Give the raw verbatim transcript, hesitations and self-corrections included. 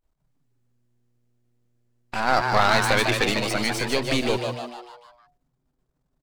Ah, ah esta vez diferimos. A mí me salió Vilo.